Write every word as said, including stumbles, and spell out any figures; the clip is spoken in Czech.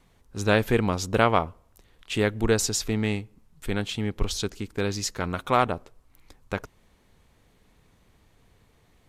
zda je firma zdravá, či jak bude se svými finančními prostředky, které získá, nakládat, tak